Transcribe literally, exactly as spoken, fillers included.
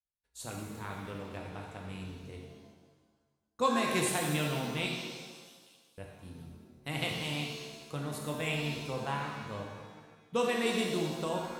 salutandolo garbatamente. «Com'è che sai il mio nome?» Rattino. Eh, eh, conosco bene il tuo babbo. Dove l'hai veduto?